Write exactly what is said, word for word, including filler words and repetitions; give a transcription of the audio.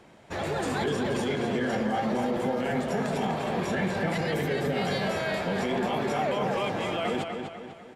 This is the season here on Rock one oh four point nine Sports Talk. Thanks for coming in a good time. Located on the top of